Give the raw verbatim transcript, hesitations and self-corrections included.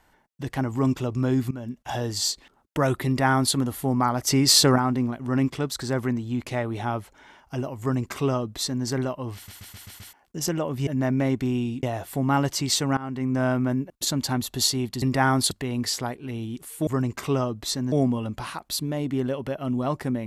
the kind of run club movement has broken down some of the formalities surrounding like running clubs, because over in the U K we have a lot of running clubs, and there's a lot of there's a lot of and there may be yeah formalities surrounding them, and sometimes perceived as down as being slightly for running clubs and formal and perhaps maybe a little bit unwelcoming.